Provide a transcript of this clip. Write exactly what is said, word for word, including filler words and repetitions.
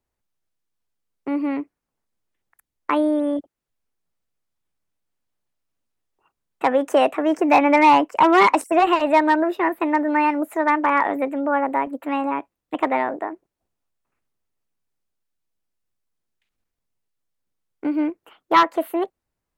Hı hı. Ay. Tabii ki, tabii ki de, ne demek ama aşırı heyecanlandım şu an senin adına, yani, Mısır'ı ben bayağı özledim bu arada. Gitmeyeli ne kadar oldu? Hı hı. Ya, kesinlik